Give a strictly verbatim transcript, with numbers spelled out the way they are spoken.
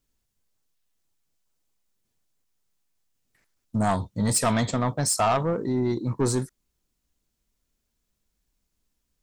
Não, inicialmente eu não pensava e, inclusive,